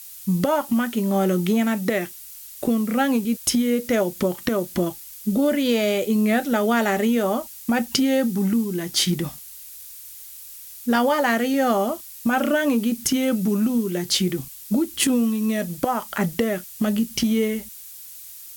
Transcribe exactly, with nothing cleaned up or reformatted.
bok ma kingolo gin adek kun rangigi tye te opok te opok gurye inget lawal aryo ma tye bulu lacido lawal aryo ma rangigi tye bulu lacido gucung inget bok adek ma gitye